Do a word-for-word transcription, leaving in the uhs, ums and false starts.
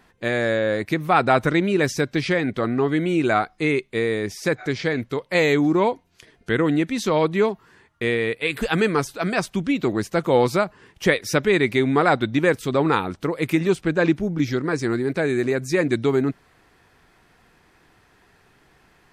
eh, che va da tremilasettecento a novemilasettecento euro per ogni episodio. Eh, e a me, a me ha stupito questa cosa, cioè sapere che un malato è diverso da un altro e che gli ospedali pubblici ormai siano diventati delle aziende dove non